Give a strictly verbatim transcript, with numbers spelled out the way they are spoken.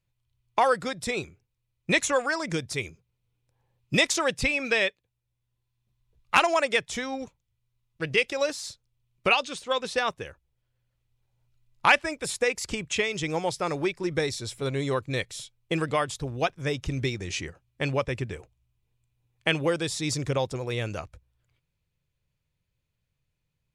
are a good team. Knicks are a really good team. Knicks are a team that, I don't want to get too ridiculous, but I'll just throw this out there. I think the stakes keep changing almost on a weekly basis for the New York Knicks in regards to what they can be this year and what they could do and where this season could ultimately end up.